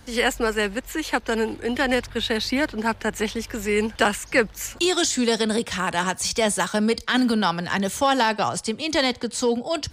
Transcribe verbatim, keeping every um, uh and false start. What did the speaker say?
Ich erstmal sehr witzig, habe dann im Internet recherchiert und habe tatsächlich gesehen, das gibt's. Ihre Schülerin Ricarda hat sich der Sache mit angenommen, eine Vorlage aus dem Internet gezogen und